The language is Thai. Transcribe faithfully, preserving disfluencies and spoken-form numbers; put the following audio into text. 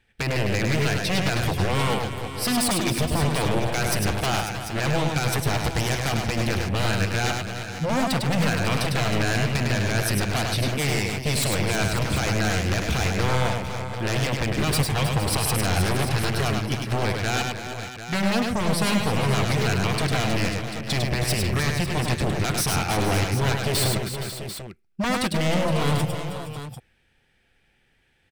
เป็นหนึ่งในไม่หลายชื่อดังของโลกซึ่งทรงอิทธิพลต่อวงการศิลปะและวงการสถาปัตยกรรมเป็นอย่างมากนะครับนอกจากวิหารนอตเดามนั้นเป็นแหล่งงานศิลปะชิ้นเอกที่สวยงามทั้งภายในและภายนอกและยังเป็นภาพสะท้อนของศาสนาและวัฒนธรรมอีกด้วยครับดังนั้นโครงสร้างของมหาวิหารนอตเดามเนี่ยจึงเป็นสิ่งแรกที่ควรจะถูกรักษาเอาไว้มากที่สุดนอกจากนี้